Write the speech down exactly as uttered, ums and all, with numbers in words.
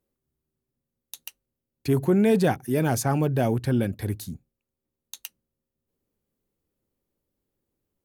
Tekun Neja yana samar da wutar lantarki.